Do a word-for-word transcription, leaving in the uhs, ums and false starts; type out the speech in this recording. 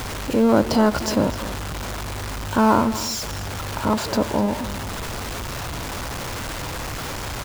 You attacked us after all.